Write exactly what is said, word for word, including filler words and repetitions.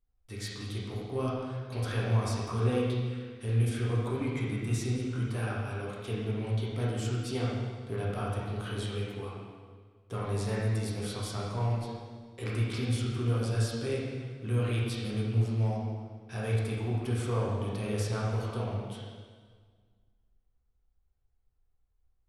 d'expliquer pourquoi, contrairement à ses collègues, elle ne fut reconnue que des décennies plus tard, alors qu'elle ne manquait pas de soutien de la part des concrets zurichois. Dans les années dix-neuf cent cinquante, elle décline sous tous leurs aspects le rythme et le mouvement, avec des groupes de formes de taille assez importante.